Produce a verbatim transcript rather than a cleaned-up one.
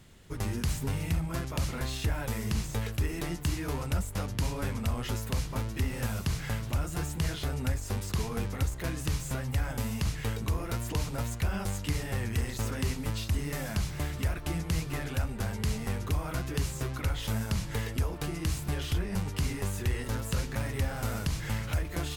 Будет с ним мы попрощались, впереди у нас с тобой множество побед. По заснеженной Сумской проскользим санями, город словно в сказке, верь своей мечте. Яркими гирляндами город весь украшен, елки и снежинки светятся, горят. Харьков